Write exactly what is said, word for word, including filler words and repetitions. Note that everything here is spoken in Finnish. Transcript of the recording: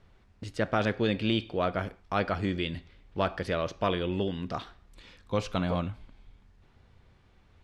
sitten siellä pääsee kuitenkin liikkua aika, aika hyvin, vaikka siellä olisi paljon lunta. Koska ne on?